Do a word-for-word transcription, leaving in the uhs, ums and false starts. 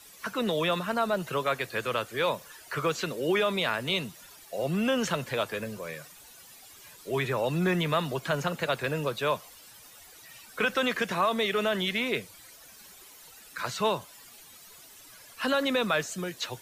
작은 오염 하나만 들어가게 되더라도요, 그것은 오염이 아닌 없는 상태가 되는 거예요. 오히려 없느니만 못한 상태가 되는 거죠. 그랬더니 그 다음에 일어난 일이 가서 하나님의 말씀을 적게